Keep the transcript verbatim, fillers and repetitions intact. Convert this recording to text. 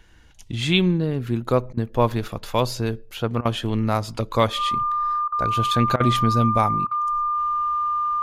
Zimny, wilgotny powiew od fosy przemroził nas do kości, tak że szczękaliśmy zębami.